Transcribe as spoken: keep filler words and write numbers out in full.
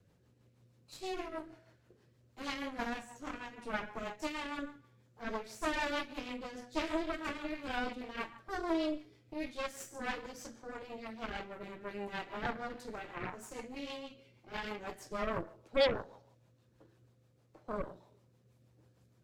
two, and last time, drop that down. Other side, hand goes gently behind your head. You're not pulling, you're just slightly supporting your head. We're going to bring that elbow to that opposite knee, and let's go. Pull, pull.